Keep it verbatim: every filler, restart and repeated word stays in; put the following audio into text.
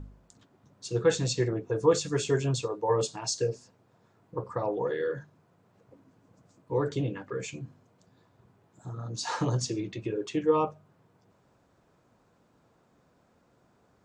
So the question is here, do we play Voice of Resurgence or Boros Mastiff or Crow Warrior or Keening Apparition? Um, so let's see, we get to go two drop.